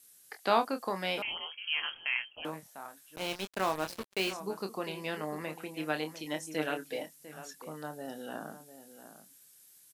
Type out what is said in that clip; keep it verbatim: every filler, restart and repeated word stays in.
TikTok come e mi trova su Facebook con il mio nome, quindi Valentina Ester Albè, a seconda del,